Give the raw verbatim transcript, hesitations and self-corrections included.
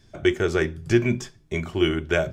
because I didn't include that